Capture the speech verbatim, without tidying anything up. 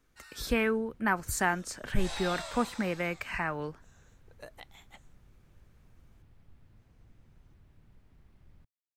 Lliw nawddsant, rheibiwr Pwllmeurig, Hewl.